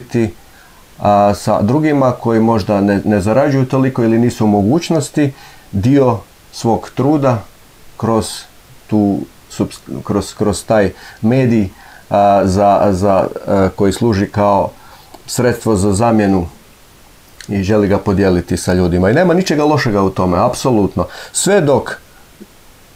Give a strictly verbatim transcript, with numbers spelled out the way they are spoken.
a sa drugima koji možda ne, ne zarađuju toliko ili nisu u mogućnosti dio svog truda kroz, tu, kroz, kroz taj medij a, za, za, a, koji služi kao sredstvo za zamjenu i želi ga podijeliti sa ljudima. I nema ničega lošega u tome, apsolutno. Sve dok